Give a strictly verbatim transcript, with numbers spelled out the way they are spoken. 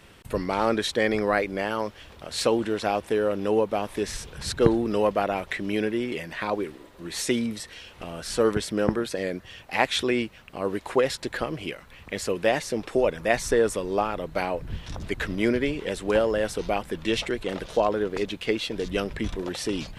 From my understanding right now, uh, soldiers out there know about this school, know about our community and how it receives uh, service members, and actually uh, request to come here. And so that's important. That says a lot about the community as well as about the district and the quality of education that young people receive.